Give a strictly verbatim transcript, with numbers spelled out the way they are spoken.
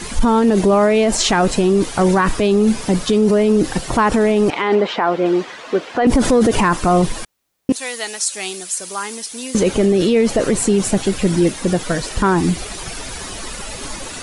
upon a glorious shouting, a rapping, a jingling, a clattering, and a shouting, with plentiful da capo, fainter than a strain of sublimest music in the ears that receive such a tribute for the first time.